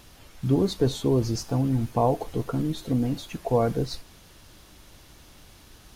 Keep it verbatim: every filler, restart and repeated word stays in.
Duas pessoas estão em um palco tocando instrumentos de cordas.